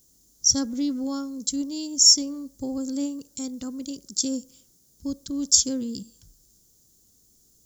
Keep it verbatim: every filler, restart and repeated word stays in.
Sabri Buang, Junie Sng Poh Leng and Dominic J Puthucheary.